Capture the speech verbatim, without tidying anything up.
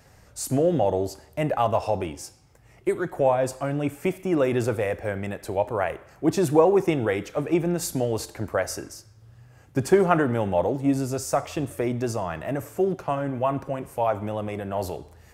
small models, and other hobbies. It requires only fifty litres of air per minute to operate, which is well within reach of even the smallest compressors. The two hundred millimeter model uses a suction feed design and a full cone one point five millimeter nozzle,